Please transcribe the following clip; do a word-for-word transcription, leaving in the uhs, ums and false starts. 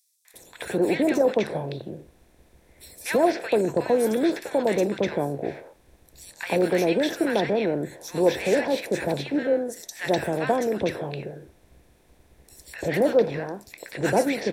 który uwielbiał pociągi. Miał w swoim pokoju mnóstwo modeli pociągów, a jego największym marzeniem było przejechać się prawdziwym, zaczarowanym pociągiem. Pewnego dnia, gdy bawił się